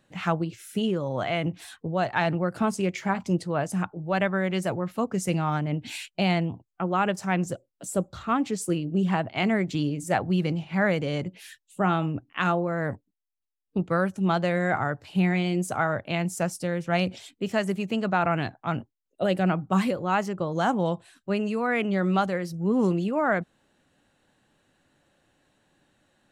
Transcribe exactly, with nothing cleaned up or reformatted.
how we feel and what, and we're constantly attracting to us, how, whatever it is that we're focusing on. And, and a lot of times subconsciously, we have energies that we've inherited from our birth mother, our parents, our ancestors, right? Because if you think about on a, on like on a biological level, when you're in your mother's womb, you are a